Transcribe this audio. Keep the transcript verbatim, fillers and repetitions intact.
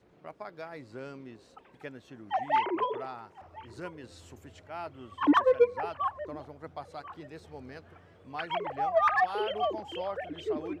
para pagar exames, pequena cirurgia, comprar exames sofisticados, especializados. Então nós vamos repassar aqui nesse momento mais um milhão para o consórcio de saúde